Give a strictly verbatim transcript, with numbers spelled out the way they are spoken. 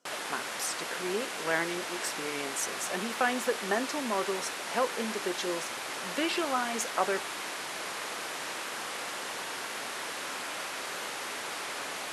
maps to create learning experiences, and he finds that mental models help individuals visualize other